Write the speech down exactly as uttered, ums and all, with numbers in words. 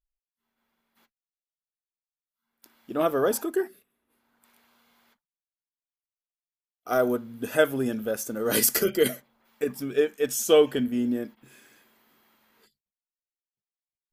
You don't have a rice cooker? I would heavily invest in a rice cooker. It's it, it's so convenient.